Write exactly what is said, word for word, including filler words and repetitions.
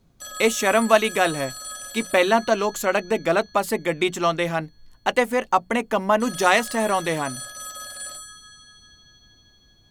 ਇਹ ਸ਼ਰਮ ਵਾਲੀ ਗੱਲ ਹੈ ਕਿ ਪਹਿਲਾਂ ਤਾਂ ਲੋਕ ਸੜਕ ਦੇ ਗਲਤ ਪਾਸੇ ਗੱਡੀ ਚਲਾਉਂਦੇ ਹਨ ਅਤੇ ਫਿਰ ਆਪਣੇ ਕੰਮਾਂ ਨੂੰ ਜਾਇਜ਼ ਠਹਿਰਾਉਂਦੇ ਹਨ।